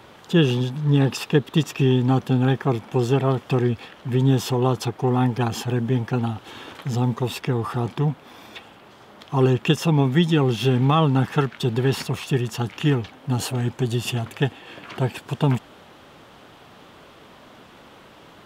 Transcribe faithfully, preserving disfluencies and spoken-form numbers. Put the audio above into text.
Tiež nejak skepticky na ten rekord pozeral, ktorý vyniesol Láco Kulánka z Hrebienka na Zamkovského chatu. Ale keď som ho videl, že mal na chrbte dvestoštyridsať kilogramov na svojej päťdesiatke, tak potom